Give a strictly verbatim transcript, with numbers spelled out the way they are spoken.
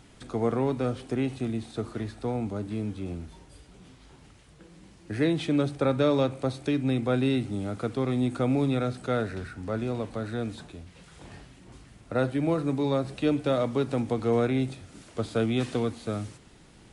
рода встретились со Христом в один день. Женщина страдала от постыдной болезни, о которой никому не расскажешь, болела по-женски. Разве можно было с кем-то об этом поговорить, посоветоваться?